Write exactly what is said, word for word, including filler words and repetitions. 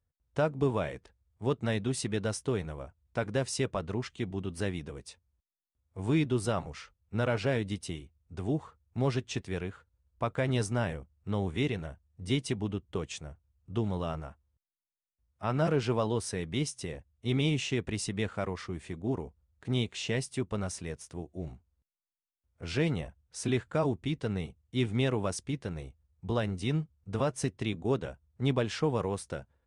Так бывает. Вот найду себе достойного, тогда все подружки будут завидовать. Выйду замуж, нарожаю детей, двух, может четверых, пока не знаю, но уверена, дети будут точно, думала она. Она рыжеволосое бестия, имеющая при себе хорошую фигуру, к ней, к счастью, по наследству ум. Женя, слегка упитанный и в меру воспитанный, блондин, двадцать три года, небольшого роста,